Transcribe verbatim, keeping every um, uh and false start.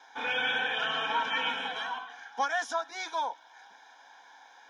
Por eso digo,